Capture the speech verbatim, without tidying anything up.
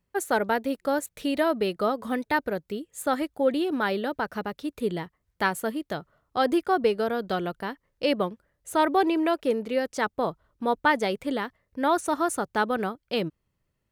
ସର୍ବାଧିକ ସ୍ଥିର ବେଗ ଘଣ୍ଟା ପ୍ରତି ଶହେ କୋଡ଼ିଏ ମାଇଲ ପାଖାପାଖି ଥିଲା, ତା ସହିତ ଅଧିକ ବେଗର ଦଲକା ଏବଂ ସର୍ବନିମ୍ନ କେନ୍ଦ୍ରୀୟ ଚାପ ମପାଯାଇଥିଲା ନଅଶହ ସତାବନ ଏମ୍ ।